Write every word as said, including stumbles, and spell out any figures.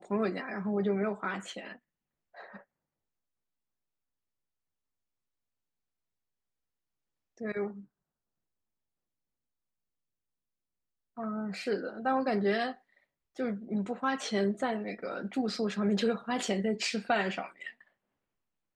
朋友家，然后我就没有花钱。对，嗯，是的，但我感觉就是你不花钱在那个住宿上面，就会花钱在吃饭上面。